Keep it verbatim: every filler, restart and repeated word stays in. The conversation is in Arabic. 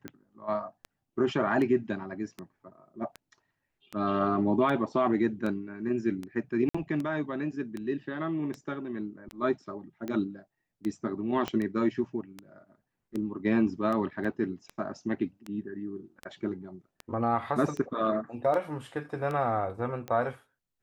اللي هو بريشر عالي جدا على جسمك، فلا فالموضوع يبقى صعب جدا ننزل الحته دي. ممكن بقى يبقى ننزل بالليل فعلا ونستخدم اللايتس او الحاجه اللي بيستخدموها عشان يبداوا يشوفوا المرجانز بقى والحاجات الاسماك الجديده دي والاشكال الجامده. ما انا بس حاسس ف انت عارف مشكلتي ان انا زي ما انت عارف